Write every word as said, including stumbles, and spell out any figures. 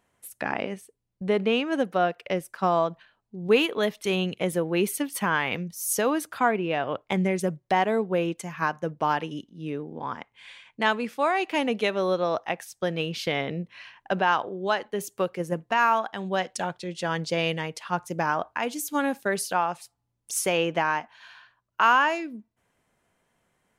Guys, the name of the book is called Weightlifting is a Waste of Time, So is Cardio, and There's a Better Way to Have the Body You Want. Now, before I kind of give a little explanation about what this book is about and what Doctor John Jay and I talked about, I just want to first off say that I